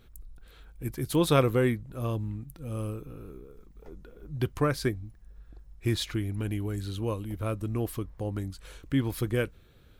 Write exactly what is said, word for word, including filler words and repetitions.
it, it's also had a very um, uh, depressing history in many ways as well. You've had the Norfolk bombings. People forget